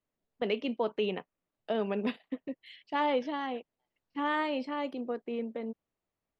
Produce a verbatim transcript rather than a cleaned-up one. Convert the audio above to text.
เหมือนได้กินโปรตีนอ่ะเออมันใช่ใช่ใช่ใช่กินโปรตีนเป็น